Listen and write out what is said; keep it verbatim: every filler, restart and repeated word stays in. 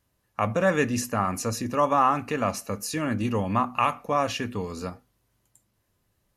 A breve distanza si trova anche la stazione di Roma Acqua Acetosa.